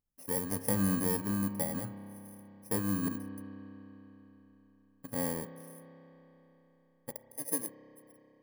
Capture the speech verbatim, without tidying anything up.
Şöyle geçen gün gördüm bir tane. Çocuk. Evet. Çocuk.